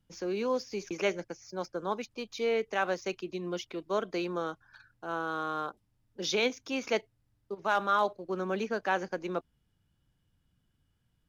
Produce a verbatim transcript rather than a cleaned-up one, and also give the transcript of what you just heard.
съюз и излезнаха с едно становище, че трябва всеки един мъжки отбор да има а, женски. След това малко го намалиха, казаха да има